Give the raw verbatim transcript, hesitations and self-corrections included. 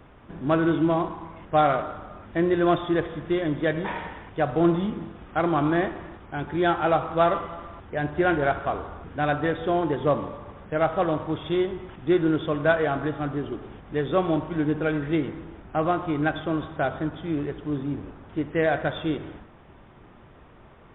Malheureusement, par un élément surexcité, un djihadiste qui a bondi, arme en main, en criant à l'Akbar et en tirant des rafales dans la direction des hommes. Ces rafales ont fauché deux de nos soldats et en blessant deux autres. Les hommes ont pu le neutraliser avant qu'il n'actionne sa ceinture explosive qui était attachée